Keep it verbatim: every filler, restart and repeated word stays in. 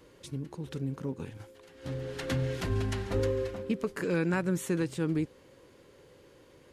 s njim kulturnim krugovima. Ipak nadam se da će vam biti